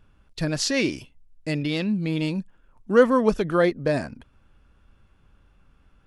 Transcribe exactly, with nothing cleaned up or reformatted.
Tennessee, Indian, meaning river with a great bend.